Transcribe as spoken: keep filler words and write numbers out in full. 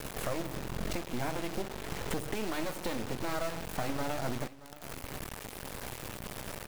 Five, ठीक। यहाँ पे देखिए फिफ्टीन माइनस टेन कितना आ रहा है, फाइव आ रहा है, अभी तक